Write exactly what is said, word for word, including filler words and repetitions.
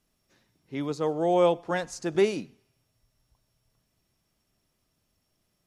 He was a royal prince to be.